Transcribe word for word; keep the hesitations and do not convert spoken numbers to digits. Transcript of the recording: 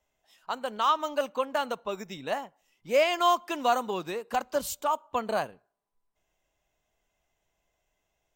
அந்த நாமங்கள் கொண்ட அந்த பகுதியில ஏனோக்குன்னு வரும்போது கர்த்தர் ஸ்டாப் பண்றாரு.